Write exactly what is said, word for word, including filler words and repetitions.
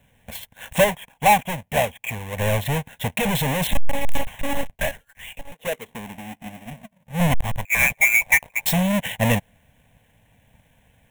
Folks, laughter does cure what ails you, so give us a listen. Better. Each episode of